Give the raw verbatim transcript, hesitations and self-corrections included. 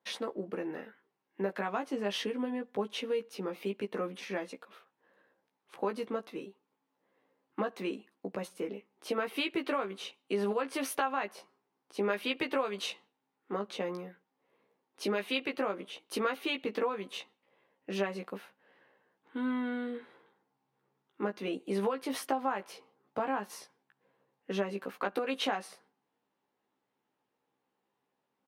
убранная. На кровати за ширмами почивает Тимофей Петрович Жазиков. Входит Матвей. Матвей у постели. «Тимофей Петрович, извольте вставать! Тимофей Петрович!» Молчание. «Тимофей Петрович! Тимофей Петрович!» Жазиков. «М-м-м...» Матвей. «Извольте вставать! Пора-с!» Жазиков. «Который час?»